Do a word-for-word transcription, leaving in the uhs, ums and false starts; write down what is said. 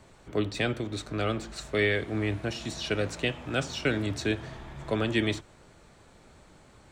policjantów doskonalących swoje umiejętności strzeleckie na strzelnicy w Komendzie Miejskiej